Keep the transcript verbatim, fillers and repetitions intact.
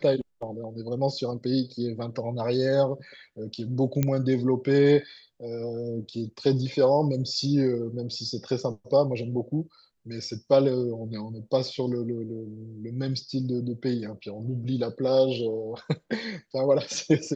Thaïlande. On est vraiment sur un pays qui est vingt ans en arrière, euh, qui est beaucoup moins développé, euh, qui est très différent, même si, euh, même si c'est très sympa. Moi, j'aime beaucoup. Mais c'est pas le, on n'est on n'est pas sur le, le, le, le même style de, de pays, hein. Puis on oublie la plage. euh. Enfin voilà, c'est c'est